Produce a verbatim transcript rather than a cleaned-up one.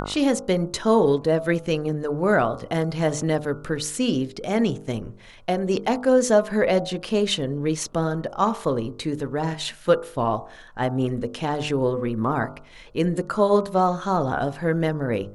She has been told everything in the world and has never perceived anything, and the echoes of her education respond awfully to the rash footfall, I mean the casual remark, in the cold Valhalla of her memory.